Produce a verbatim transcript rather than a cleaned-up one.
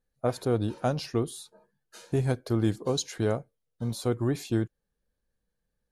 After the Anschluss, he had to leave Austria and sought refuge